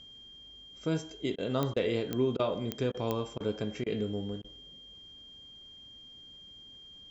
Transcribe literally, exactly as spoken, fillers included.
First it announced that it had ruled out nuclear power for the country at the moment.